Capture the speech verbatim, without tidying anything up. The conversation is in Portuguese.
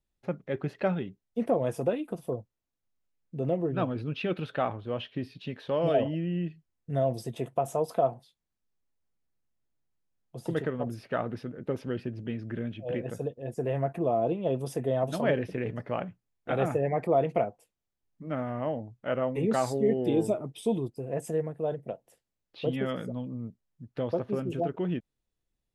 É com esse carro aí. Então, essa daí que eu tô falando. Da Não, Lamborghini. mas não tinha outros carros. Eu acho que você tinha que só Não, ir. não, você tinha que passar os carros. Você Como é tinha que que era o nome passar. desse carro, dessa, dessa Mercedes-Benz grande, É, preta? S L R McLaren, aí você ganhava Não só. era esse ele McLaren. Era Ah, S L R McLaren prata. não. Era um Tenho certeza carro. absoluta. S L R McLaren prata. Pode Tinha. pesquisar. Não, então você Pode tá falando de outra pesquisar. corrida.